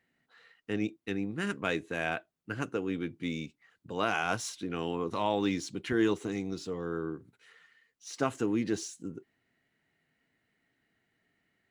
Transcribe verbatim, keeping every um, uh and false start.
And he and he meant by that, not that we would be blessed, you know, with all these material things or stuff that we just